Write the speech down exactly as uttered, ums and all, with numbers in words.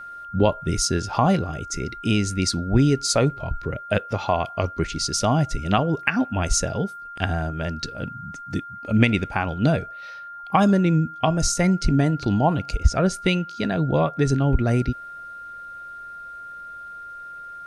What this has highlighted is this weird soap opera at the heart of British society. And I will out myself, um, and uh, the, many of the panel know, I'm an I'm a sentimental monarchist. I just think, you know what, there's an old lady